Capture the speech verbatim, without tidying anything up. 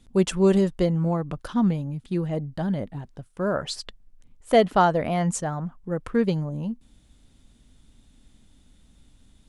which would have been more becoming if you had done it at the first," said Father Anselm reprovingly.